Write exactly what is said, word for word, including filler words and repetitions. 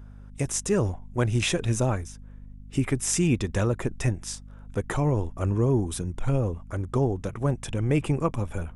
Yet still, when he shut his eyes, he could see the delicate tints, the coral and rose and pearl and gold that went to the making up of her.